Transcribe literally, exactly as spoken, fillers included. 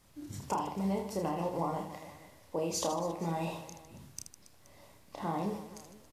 five minutes and I don't want to waste all of my time.